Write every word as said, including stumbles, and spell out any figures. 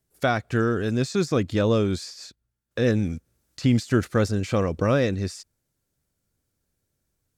factor, and this was like Yellow's and Teamsters president Sean O'Brien, his